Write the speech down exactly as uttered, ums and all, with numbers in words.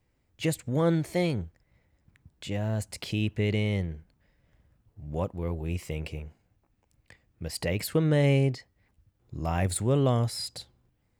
Just one thing. Just keep it in. What were we thinking? Mistakes were made. Lives were lost.